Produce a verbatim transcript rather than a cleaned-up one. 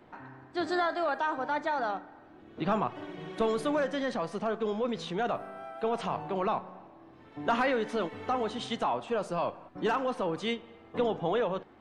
就知道对我大吼大叫的。你看嘛，总是为了这件小事，他就跟我莫名其妙的跟我吵，跟我闹。那还有一次，当我去洗澡去的时候，你拿我手机跟我朋友和